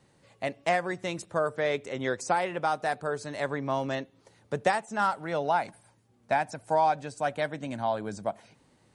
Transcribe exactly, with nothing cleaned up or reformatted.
and everything's perfect and you're excited about that person every moment. But that's not real life. That's a fraud, just like everything in Hollywood is a fraud.